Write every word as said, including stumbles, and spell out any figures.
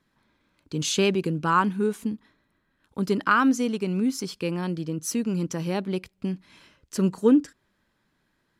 den schäbigen Bahnhöfen und den armseligen Müßiggängern, die den Zügen hinterherblickten, zum Grund